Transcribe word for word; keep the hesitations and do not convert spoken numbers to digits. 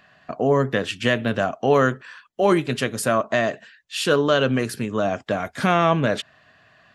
dot org. That's jegna dot org. Or you can check us out at shaletta makes me laugh dot com. That's